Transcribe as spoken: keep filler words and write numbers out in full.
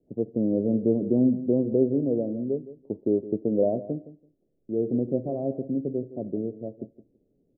Tipo assim, a gente deu, deu, um, deu uns beijinhos nele ainda, porque eu fiquei sem graça. E aí eu comecei a falar, ah, eu tô com muita dor de cabeça, acho que